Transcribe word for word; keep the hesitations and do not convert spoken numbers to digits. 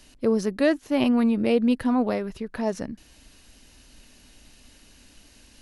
It was a good thing when you made me come away with your cousin.